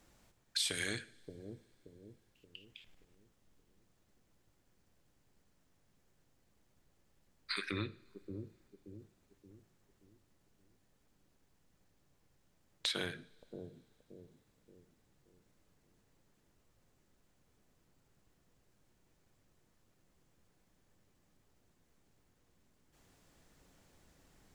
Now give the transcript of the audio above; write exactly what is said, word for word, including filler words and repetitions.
Sí, ujú, sí,